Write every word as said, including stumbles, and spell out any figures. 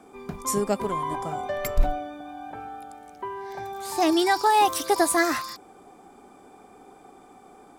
通学路へ向かう。セミの声聞くとさ、